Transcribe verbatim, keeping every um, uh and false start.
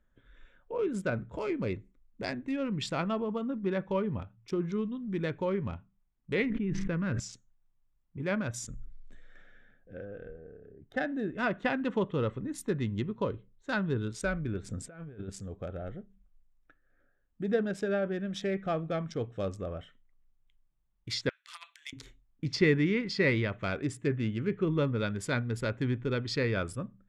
O yüzden koymayın. Ben diyorum işte ana babanı bile koyma. Çocuğunun bile koyma. Belki istemez. Bilemezsin. Ee, kendi ha kendi fotoğrafını istediğin gibi koy. Sen verir, sen bilirsin, sen verirsin o kararı. Bir de mesela benim şey kavgam çok fazla var. İşte public içeriği şey yapar, istediği gibi kullanır. Hani sen mesela Twitter'a bir şey yazdın.